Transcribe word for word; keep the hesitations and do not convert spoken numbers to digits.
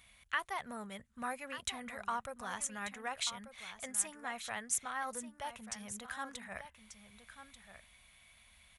At that moment, Marguerite turned her opera glass in our direction, and seeing my friend, smiled and beckoned to him to come to her.